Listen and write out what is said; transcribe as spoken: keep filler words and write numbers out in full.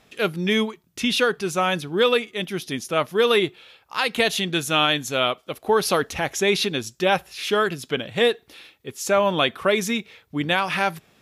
of new t-shirt designs. Really interesting stuff. Really eye-catching designs. Uh, of course, our Taxation is Death shirt has been a hit. It's selling like crazy. We now have